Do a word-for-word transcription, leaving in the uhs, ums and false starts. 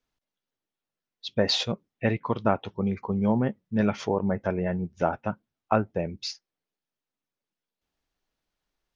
Spesso è ricordato con il cognome nella forma italianizzata "Al Temps".